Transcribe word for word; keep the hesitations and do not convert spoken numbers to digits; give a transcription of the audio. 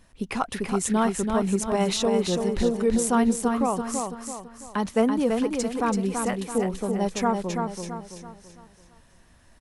He cut with his knife upon his bare shoulder the pilgrim sign of the cross, and then the afflicted family set forth on their travels.